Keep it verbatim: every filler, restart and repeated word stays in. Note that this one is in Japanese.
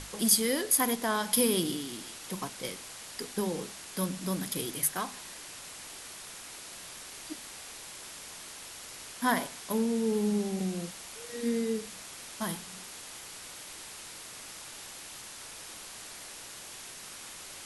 移住された経緯とかってどどうどんどんな経緯ですか？はい。おお。へえ。はい。